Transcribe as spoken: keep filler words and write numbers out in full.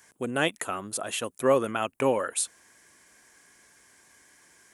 When night comes, I shall throw them outdoors.